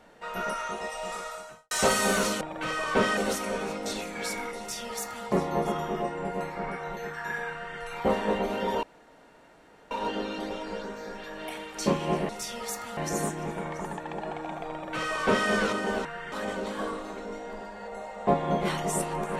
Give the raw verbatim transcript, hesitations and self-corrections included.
How to separate